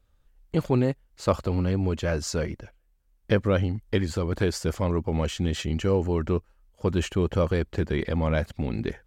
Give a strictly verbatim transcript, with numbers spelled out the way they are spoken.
این خونه ساختمان‌های مجزایی داره. ابراهیم الیزابت استفان رو با ماشینش اینجا آورد و خودش تو اتاق ابتدای عمارت مونده.